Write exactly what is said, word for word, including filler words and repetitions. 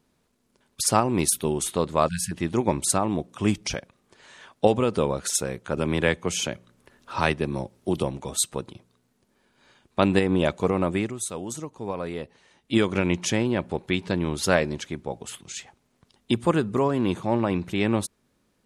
Psalmisto u sto dvadeset drugom psalmu kliče: obradovah se kada mi rekoše, hajdemo u dom Gospodnji. Pandemija koronavirusa uzrokovala je i ograničenja po pitanju zajedničkih bogoslužja. I pored brojnih online prijenosa,